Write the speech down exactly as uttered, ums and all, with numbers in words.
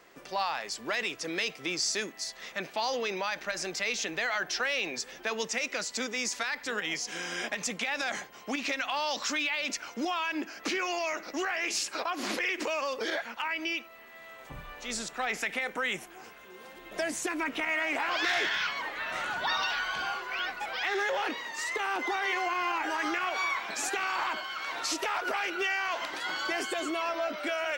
supplies ready to make these suits. And following my presentation, there are trains that will take us to these factories. And together, we can all create one pure race of people. I need... Jesus Christ, I can't breathe. They're suffocating, help me! Everyone, stop where you are! No, stop! Stop right now! This does not look good!